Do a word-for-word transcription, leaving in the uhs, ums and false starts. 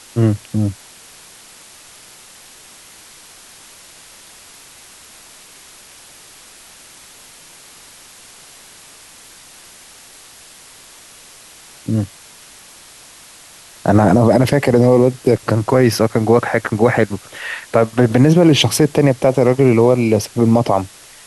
إمم، إمم. إمم. انا انا انا فاكر ان هو الواد كان كويس، اه كان جواه حاجه، كان جواه حلو. طب بالنسبه للشخصيه التانيه بتاعت الراجل اللي هو اللي صاحب المطعم،